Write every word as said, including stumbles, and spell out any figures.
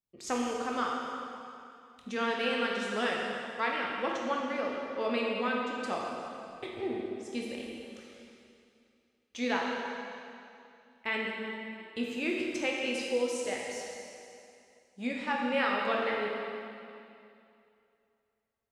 someone will come up. Do you know what I mean? Like, just learn right now. Watch one reel, or I mean one TikTok. Excuse me. Do that. And if you can take these four steps, you have now got an